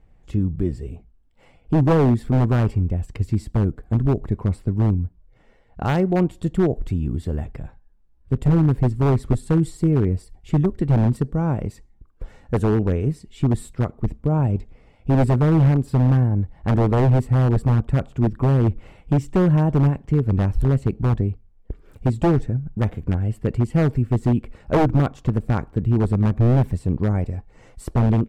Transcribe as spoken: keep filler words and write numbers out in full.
Too busy. He rose from the writing desk as he spoke and walked across the room. I want to talk to you, Zuleka. The tone of his voice was so serious she looked at him in surprise. As always, she was struck with pride. He was a very handsome man, and although his hair was now touched with grey, he still had an active and athletic body. His daughter recognized that his healthy physique owed much to the fact that he was a magnificent rider, spending